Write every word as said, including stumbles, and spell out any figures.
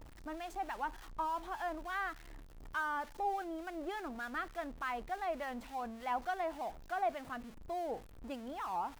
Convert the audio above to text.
มันไม่ใช่แบบว่าอ๋อเผอิญว่าตู้นี้มันยื่นออกมามากเกินไปก็เลยเดินชนแล้วก็เลยหกก็เลยเป็นความผิดตู้อย่างนี้หรอ